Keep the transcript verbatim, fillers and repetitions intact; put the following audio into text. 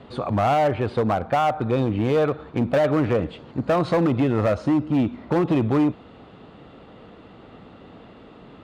sua margem, seu markup, ganham dinheiro, empregam gente. Então são medidas assim que contribuem